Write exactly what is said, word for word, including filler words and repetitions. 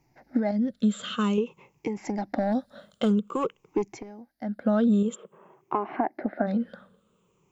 Rent is high in Singapore and good retail employees are hard to find.